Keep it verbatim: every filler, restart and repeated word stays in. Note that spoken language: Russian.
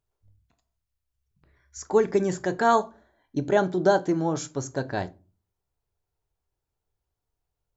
Сколько ни скакал, и прям туда ты можешь поскакать.